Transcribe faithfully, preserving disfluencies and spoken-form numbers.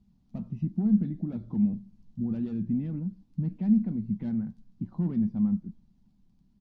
Participó en películas como Muralla de tinieblas, Mecánica mexicana y Jóvenes amantes.